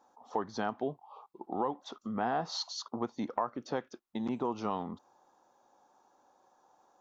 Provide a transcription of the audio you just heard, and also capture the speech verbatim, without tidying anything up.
for example, wrote Masks with the Architect Inigo Jones.